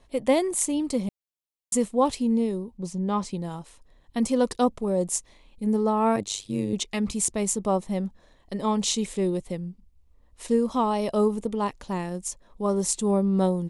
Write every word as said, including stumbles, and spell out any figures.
It then seemed to him as if what he knew was not enough, and he looked upwards in the large, huge, empty space above him, and on she flew with him, flew high over the black clouds, while the storm moaned